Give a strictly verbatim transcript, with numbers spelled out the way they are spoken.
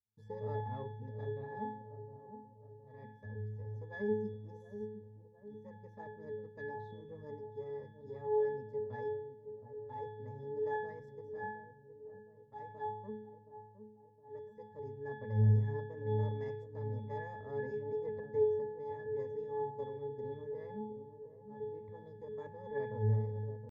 से और आउट निकल रहा है राइट साइड से। सो गाइस इस टीजर के साथ में तो कनेक्शन जो मैंने किया है किया हुआ है नीचे पाइप पाइप नहीं मिला था इसके साथ, पाइप आपको अलग से खरीदना पड़ेगा। यहाँ पे मिन और मैक्स का मीटर है और इंडिकेटर देख सकते हैं आप, जैसे ही ऑन करूँगा ग्रीन हो जाएगा और हिट होने के बाद वो रेड हो जाएगा।